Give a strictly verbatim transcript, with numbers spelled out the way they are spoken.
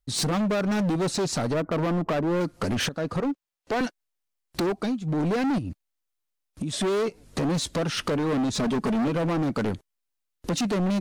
શ્રમવારના દિવસે સાજા કરવાનું કાર્ય કરી શકાય ખરું, પણ તેઓ કંઈ જ બોલ્યા નહીં. ઈસુએ તેને સ્પર્શ કર્યો અને સાજો કરીને રવાના કર્યો. પછી તેમણે